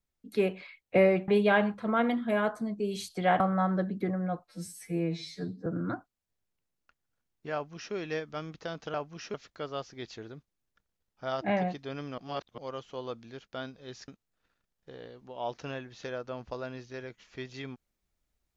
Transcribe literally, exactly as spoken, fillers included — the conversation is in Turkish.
ki e, ve yani tamamen hayatını değiştiren anlamda bir dönüm noktası yaşadın mı? Ya bu şöyle, ben bir tane tra bu şu trafik kazası geçirdim. Evet. Hayattaki dönüm noktası orası olabilir. Ben eski e, bu altın elbiseli adam falan izleyerek feci